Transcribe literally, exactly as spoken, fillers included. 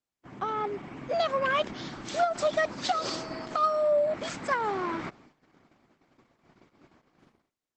Um, never mind. We'll take a jumbo pizza.